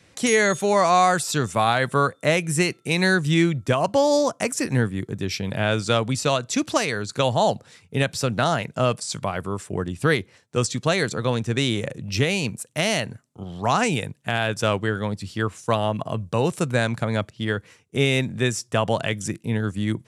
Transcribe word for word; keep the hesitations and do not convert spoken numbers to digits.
Here for our Survivor Exit Interview, double Exit Interview edition, as uh, we saw two players go home in episode nine of Survivor forty-three. Those two players are going to be James and Ryan, as uh, we're going to hear from uh, both of them coming up here in this double Exit Interview